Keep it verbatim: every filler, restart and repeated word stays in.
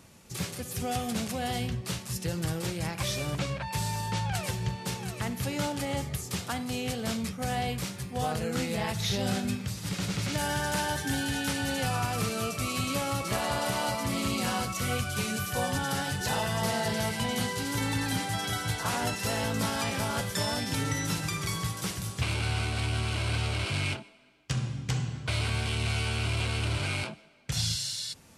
But thrown away, still no reaction. And for your lips I kneel and pray. What a reaction. Love me, I will be your bed. Love me, I'll take you for my child. Love me, I'll tear my heart for you.